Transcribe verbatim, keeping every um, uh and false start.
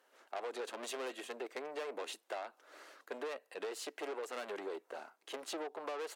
아버지가 점심을 해주시는데 굉장히 멋있다. 근데 레시피를 벗어난 요리가 있다. 김치볶음밥에